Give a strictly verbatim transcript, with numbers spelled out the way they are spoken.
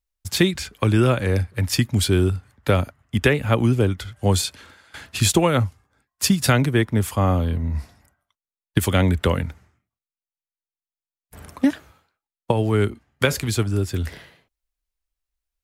og leder af Antikmuseet, der i dag har udvalgt vores historier, ti tankevækkende fra øh, det forgangne døgn. Ja. Og øh, hvad skal vi så videre til?